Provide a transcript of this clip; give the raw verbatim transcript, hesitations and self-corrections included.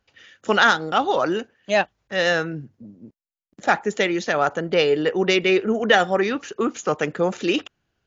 från andra håll. Ja. Um, faktiskt är det ju så att en del, och, det, det, och där har det ju uppstått en konflikt